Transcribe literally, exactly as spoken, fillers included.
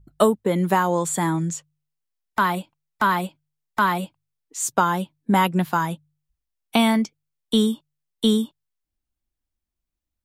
open vowel sounds. I, I, I, spy, magnify, and E, E.